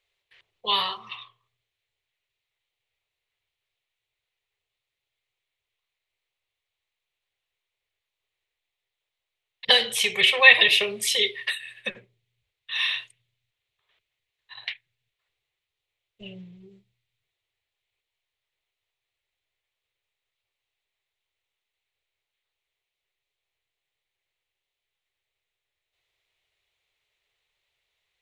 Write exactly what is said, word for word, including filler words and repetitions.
哇，那岂不是会很生气？嗯，